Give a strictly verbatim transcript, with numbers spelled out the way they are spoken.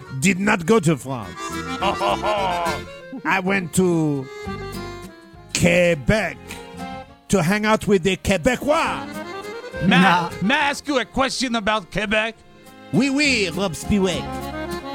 did not go to France. I went to Quebec to hang out with the Québécois. May, nah. may I ask you a question about Quebec? Oui, oui, Rob Spiewak.